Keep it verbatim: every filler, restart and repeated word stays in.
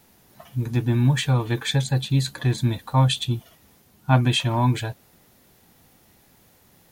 "Gdybym musiał wykrzesać iskry z mych kości, aby się ogrzać."